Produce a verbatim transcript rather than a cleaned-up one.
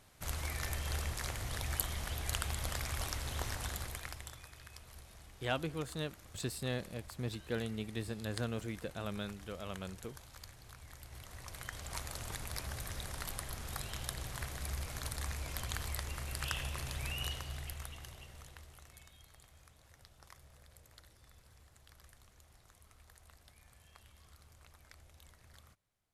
Já bych vlastně přesně, jak jsme říkali, nikdy nezanořujte element do elementu.